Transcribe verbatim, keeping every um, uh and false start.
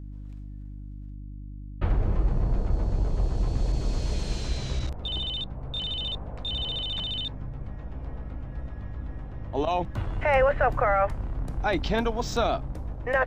Hello? Hey, what's up, Carl? Hey, Kendall, what's up? Not